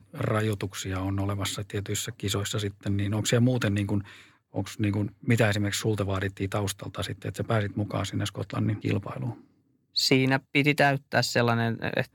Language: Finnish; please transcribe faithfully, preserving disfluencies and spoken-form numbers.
rajoituksia on olevassa tietyissä kisoissa sitten, niin onko siellä muuten niin kuin, onko niin kuin, mitä esimerkiksi sulta vaadittiin taustalta sitten, että sä pääsit mukaan sinne Skotlannin kilpailuun? Siinä piti täyttää sellainen, että